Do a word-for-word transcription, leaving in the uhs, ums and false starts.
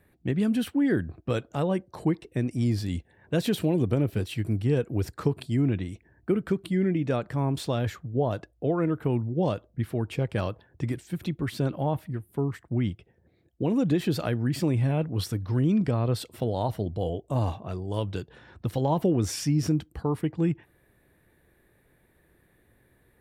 Maybe I'm just weird, but I like quick and easy. That's just one of the benefits you can get with CookUnity. Go to cookunity.com slash what or enter code what before checkout to get fifty percent off your first week. One of the dishes I recently had was the Green Goddess Falafel Bowl. Oh, I loved it. The falafel was seasoned perfectly.